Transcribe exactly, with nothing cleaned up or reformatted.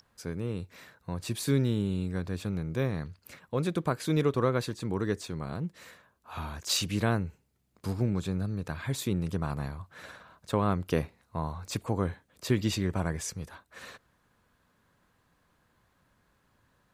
이 어, 집순이가 되셨는데 언제 또 박순이로 돌아가실지 모르겠지만 아, 집이란 무궁무진합니다. 할 수 있는 게 많아요. 저와 함께 어, 집콕을 즐기시길 바라겠습니다.